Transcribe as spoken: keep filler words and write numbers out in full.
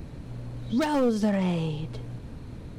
Roserade.